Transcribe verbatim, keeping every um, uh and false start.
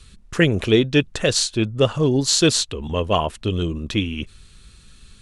Prinkley detested the whole system of afternoon tea.